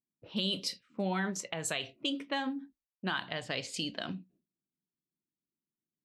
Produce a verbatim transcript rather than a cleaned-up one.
paint forms as I think them, not as I see them.